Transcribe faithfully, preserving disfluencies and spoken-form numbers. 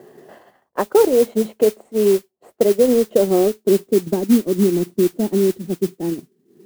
Ako riešiš, keď si v strede niečoho, proste dva dní od nemocnice a niečo sa ti stane?